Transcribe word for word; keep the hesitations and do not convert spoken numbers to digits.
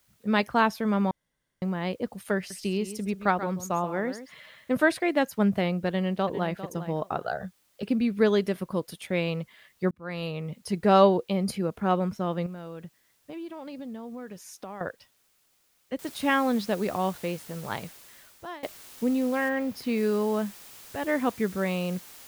In my classroom, I'm all my firsties to be problem solvers. In first grade, that's one thing, but in adult life, it's a whole other. It can be really difficult to train your brain to go into a problem-solving mode. Maybe you don't even know where to start. It's a challenge that we all face in life. But when you learn to better help your brain